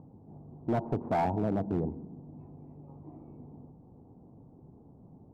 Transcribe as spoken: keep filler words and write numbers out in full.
นักศึกษาและนักเรียน